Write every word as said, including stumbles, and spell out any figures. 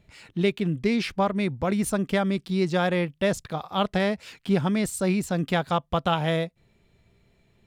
लेकिन देश भर में बड़ी संख्या में किए जा रहे टेस्ट का अर्थ है कि हमें सही संख्या का पता है।